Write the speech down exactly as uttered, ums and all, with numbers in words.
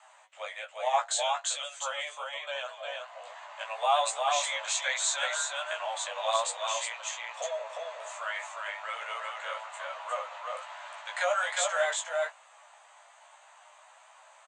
locks, locks into the frame, frame and, and, and allows the machine to stay centered, and also allows the machine to hold, hold the frame, frame, road over road, road, road. The cutter extract, extract